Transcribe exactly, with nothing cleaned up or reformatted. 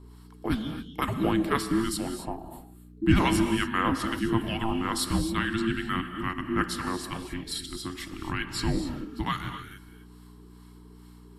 I, I don't mind casting this on Carl. He does only a mass, and if you have other mass spells, now you're just giving that, that extra mass spell haste, essentially, right? So, so I,